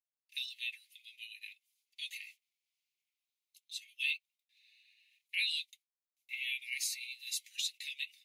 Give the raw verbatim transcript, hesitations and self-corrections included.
Elevator, I'm on my way now. Okay. So I wait. I look, and I see this person coming.